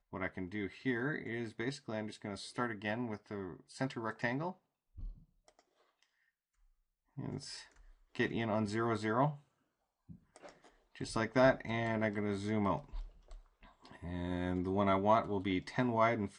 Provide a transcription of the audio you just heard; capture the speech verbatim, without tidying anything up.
what I can do here is basically I'm just going to start again with the center rectangle and get in on zero, zero, just like that, and I'm going to zoom out. And the one I want will be ten wide and